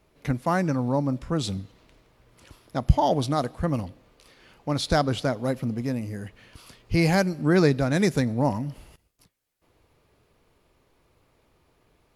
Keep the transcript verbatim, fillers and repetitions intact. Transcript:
confined in a Roman prison. Now, Paul was not a criminal. I want to establish that right from the beginning here. He hadn't really done anything wrong.